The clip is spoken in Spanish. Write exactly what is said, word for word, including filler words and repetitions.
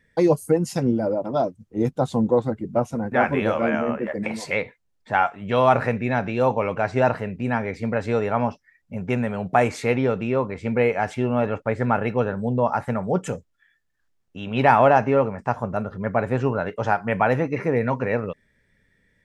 hay ofensa en la verdad. Y estas son cosas que pasan acá Ya, porque tío, pero realmente yo qué tenemos... sé. O sea, yo Argentina, tío, con lo que ha sido Argentina, que siempre ha sido, digamos, entiéndeme, un país serio, tío, que siempre ha sido uno de los países más ricos del mundo hace no mucho. Y mira ahora, tío, lo que me estás contando, que me parece surrealista. O sea, me parece que es que de no creerlo.